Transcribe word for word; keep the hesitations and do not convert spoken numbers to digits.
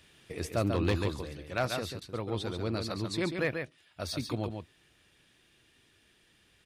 estando lejos de él. Gracias, espero goce de buena salud siempre, así como